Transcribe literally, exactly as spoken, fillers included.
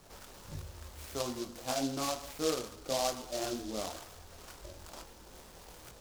So you cannot serve God and wealth.